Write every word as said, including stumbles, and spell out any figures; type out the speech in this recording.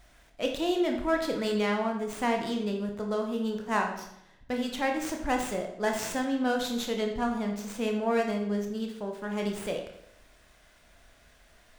It came importantly now on this sad evening with the low-hanging clouds, but he tried to suppress it, lest some emotion should impel him to say more than was needful for Hetty's sake.